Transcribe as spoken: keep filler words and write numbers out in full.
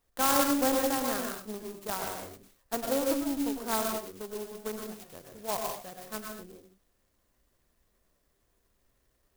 Guys went down out to meet the giant, and all the people crowded the walls of Winchester to watch their champion.